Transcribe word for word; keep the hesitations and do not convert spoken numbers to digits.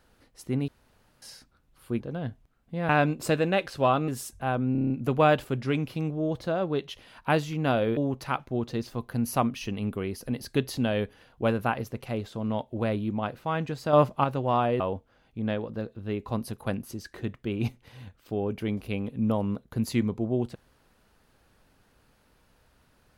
Stini. We don't know. Yeah. Um, so the next one is um, the word for drinking water, which, as you know, all tap water is for consumption in Greece. And it's good to know whether that is the case or not, where you might find yourself. Otherwise, well, you know what the, the consequences could be for drinking non-consumable water.